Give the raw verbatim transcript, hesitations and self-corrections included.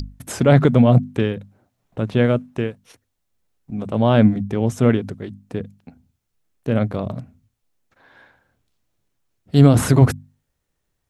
辛いこともあって、立ち上がって、また前向いてオーストラリアとか行って、で、なんか、今すごく